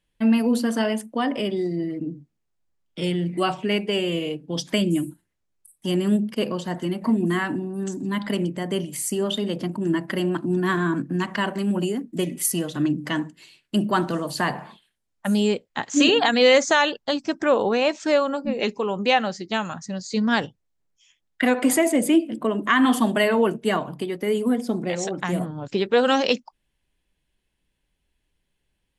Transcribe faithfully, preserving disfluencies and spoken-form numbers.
Me gusta, ¿sabes cuál? El, el waffle de costeño. Tiene un que, o sea, tiene como una, un- una cremita deliciosa y le echan como una crema, una, una carne molida deliciosa, me encanta. En cuanto lo sal. A mí, ah, sí, a mí de sal, el que probé fue uno que, el colombiano se llama, si no estoy mal. Creo que es ese, sí, el colom- Ah, no, sombrero volteado. El que yo te digo es el sombrero Eso, ah, volteado. no, el que yo probé, no, el